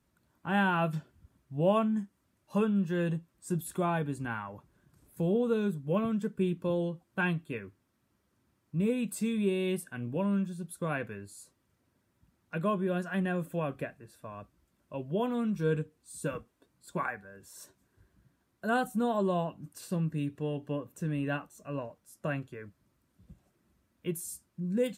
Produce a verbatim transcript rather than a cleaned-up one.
I have one hundred subscribers now. For all those one hundred people, thank you. Nearly two years and one hundred subscribers. I gotta be honest, I never thought I'd get this far. A one hundred subscribers. That's not a lot to some people, but to me that's a lot. Thank you. It's literally